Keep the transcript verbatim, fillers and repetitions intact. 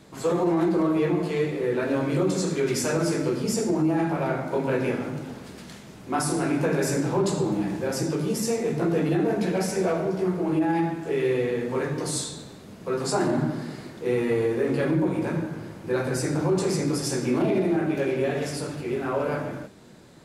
Solo por un momento no olvidemos que el año dos mil ocho se priorizaron ciento quince comunidades para compra de tierra, más una lista de trescientas ocho comunidades. De las ciento quince están terminando de entregarse las últimas comunidades eh, por, estos, por estos años, eh, deben quedar muy poquitas. De las trescientas ocho hay ciento sesenta y nueve que tienen aplicabilidad y esas son las que vienen ahora